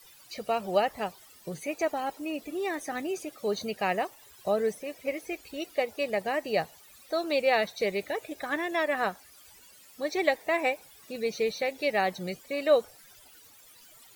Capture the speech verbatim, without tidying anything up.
छुपा हुआ था, उसे जब आपने इतनी आसानी से खोज निकाला और उसे फिर से ठीक करके लगा दिया तो मेरे आश्चर्य का ठिकाना न रहा। मुझे लगता है कि विशेषज्ञ राजमिस्त्री लोग